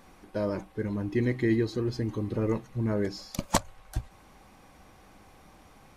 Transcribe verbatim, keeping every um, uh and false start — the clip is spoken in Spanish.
pero mantiene que ellos solo se encontraron una vez.